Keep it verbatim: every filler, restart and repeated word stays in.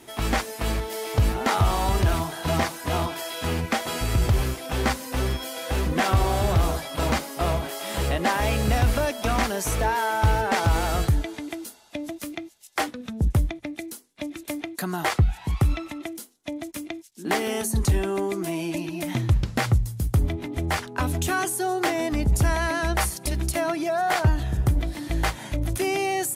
Stop. Come on, listen to me. I've tried so many times to tell you